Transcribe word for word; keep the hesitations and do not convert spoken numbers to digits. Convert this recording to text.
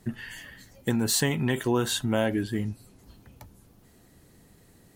in the Saint Nicholas Magazine.